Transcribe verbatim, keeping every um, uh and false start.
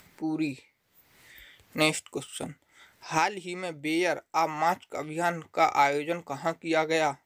पूरी। Next question, हाल ही में bear a mask अभियान का आयोजन कहाँ किया गया?